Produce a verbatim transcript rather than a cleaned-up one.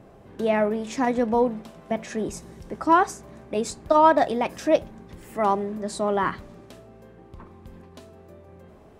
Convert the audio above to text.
they are rechargeable batteries because they store the electric from the solar.